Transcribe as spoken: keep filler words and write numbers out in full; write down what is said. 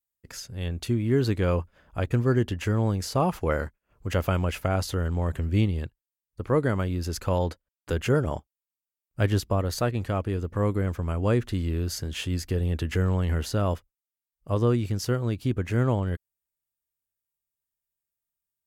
And two years ago, I converted to journaling software, which I find much faster and more convenient. The program I use is called The Journal. I just bought a second copy of the program for my wife to use since she's getting into journaling herself. Although you can certainly keep a journal on your